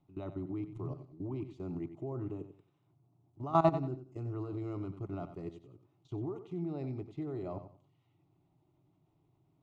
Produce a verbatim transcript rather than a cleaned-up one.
every week for like weeks and recorded it live in, the, in her living room and put it on Facebook. So we're accumulating material.